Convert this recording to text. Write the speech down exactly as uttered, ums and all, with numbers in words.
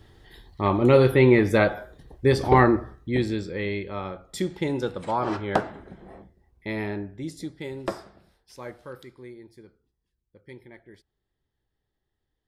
Um, another thing is that this arm uses a uh, two pins at the bottom here, and these two pins slide perfectly into the, the pin connectors.